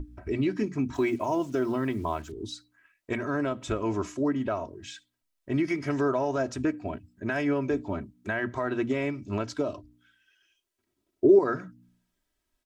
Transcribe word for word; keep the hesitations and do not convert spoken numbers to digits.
And you can complete all of their learning modules and earn up to over forty dollars. And you can convert all that to Bitcoin. And now you own Bitcoin. Now you're part of the game, and let's go. Or